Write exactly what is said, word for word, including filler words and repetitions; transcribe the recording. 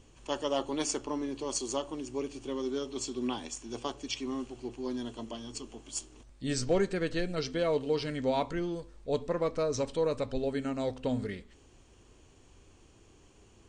Така да ако не се промени тоа со закон, изборите треба да бидат до седумнаесети, да фактички имаме поклопување на кампањата со пописот. Изборите веќе еднаш беа одложени во април од првата за втората половина на октомври.